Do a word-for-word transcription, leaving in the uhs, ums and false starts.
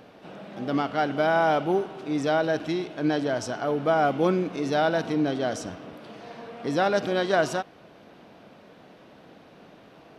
عندما قال باب إزالة النجاسة أو باب إزالة النجاسة. إزالة النجاسة